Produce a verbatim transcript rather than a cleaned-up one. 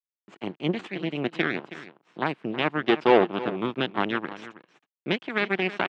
and industry-leading materials, life never gets old with a movement on your wrist. Make your everyday